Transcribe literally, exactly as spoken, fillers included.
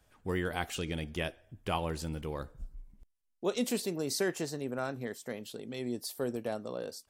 where you're actually going to get dollars in the door. Well, interestingly, search isn't even on here, strangely. Maybe it's further down the list.